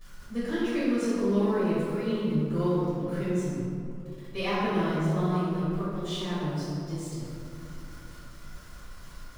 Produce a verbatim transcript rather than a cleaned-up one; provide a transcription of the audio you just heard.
The country was a glory of green and gold and crimson, the Apennines lying like purple shadows in the distance.